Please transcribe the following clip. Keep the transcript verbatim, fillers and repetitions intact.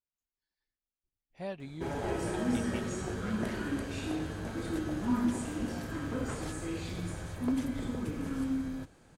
How do you...